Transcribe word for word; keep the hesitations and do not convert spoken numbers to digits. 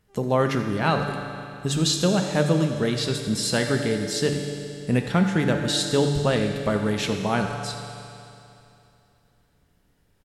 The larger reality, this was still a heavily racist and segregated city, in a country that was still plagued by racial violence.